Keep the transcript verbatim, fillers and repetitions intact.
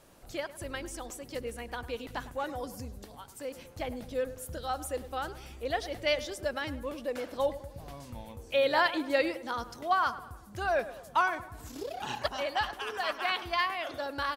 Même si on sait qu'il y a des intempéries parfois, mais on se dit, oh, tu sais, canicule, petite robe, c'est le fun. Et là, j'étais juste devant une bouche de métro. Oh mon Dieu. Et là, il y a eu, dans trois, deux, un, et là, tout le derrière de ma